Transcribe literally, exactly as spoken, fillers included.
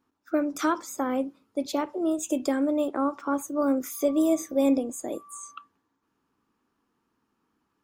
From topside, the Japanese could dominate all possible amphibious landing sites.